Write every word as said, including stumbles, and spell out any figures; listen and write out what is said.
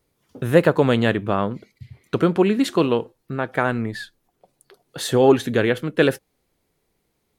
δέκα κόμμα εννιά rebound, το οποίο είναι πολύ δύσκολο να κάνεις σε όλη την καριέρα. Τελευταία